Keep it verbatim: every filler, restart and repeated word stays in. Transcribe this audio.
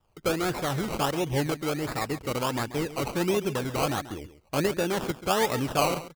તેના શાહી સાર્વભૌમત્વને સાબિત કરવા માટે અશ્વમેધ બલિદાન આપ્યું અને તેના સિક્કાઓ અનુસાર